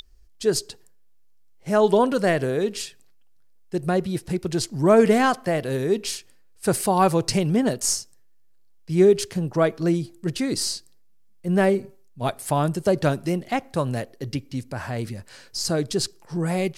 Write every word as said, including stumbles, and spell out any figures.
just held onto that urge, that maybe if people just rode out that urge for five or ten minutes, the urge can greatly reduce. And they might find that they don't then act on that addictive behaviour. So just gradually